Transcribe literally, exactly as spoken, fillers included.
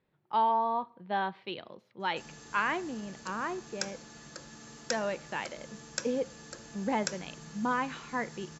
All the feels. Like, I mean, I get so excited. It resonates. My heartbeat